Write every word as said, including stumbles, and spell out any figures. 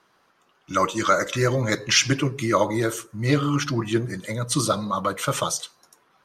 Laut ihrer Erklärung hätten Schmidt und Georgiew mehrere Studien in enger Zusammenarbeit verfasst.